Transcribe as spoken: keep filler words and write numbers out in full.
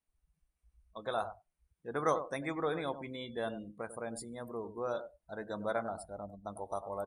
Oke lah. Yaudah bro, thank you bro. Ini opini dan preferensinya bro. Gue ada gambaran lah sekarang tentang Coca-Cola.